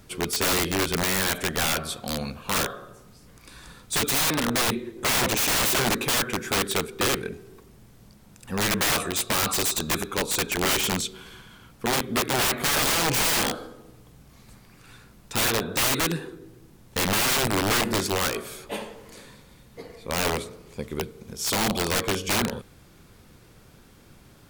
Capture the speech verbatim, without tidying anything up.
which would say he was a man after God's own heart. So today I'm going to be going to share some of the character traits of David and read about his responses to difficult situations from what I call his own journal, titled David, a Man Who Lived His Life. So I always think of it as Psalms as like his journal.